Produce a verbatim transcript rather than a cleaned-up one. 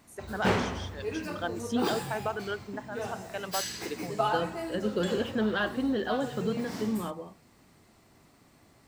بس إحنا بقى مش مش متغمسين أوي في حياة بعض لدرجة إن إحنا نصحى نكلم بعض في التليفون. بالضبط، أديكِ قُلت لِك إحنا بنبقى عارفين من الأول حدودنا فين مع بعض.